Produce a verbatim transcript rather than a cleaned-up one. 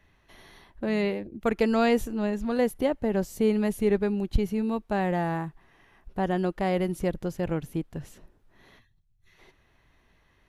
Eh, porque no es, no es molestia, pero sí me sirve muchísimo para, para no caer en ciertos errorcitos.